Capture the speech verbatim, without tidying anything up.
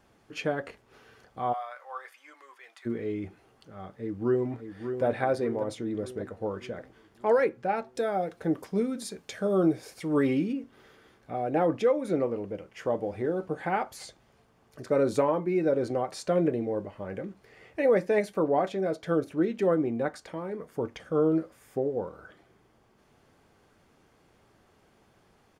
check, uh, or if you move into a uh, a, room a room that has a monster, you must make a horror check. All right, that uh, concludes turn three. Uh, now Joe's in a little bit of trouble here, perhaps. He's got a zombie that is not stunned anymore behind him. Anyway, thanks for watching. That's turn three. Join me next time for turn four.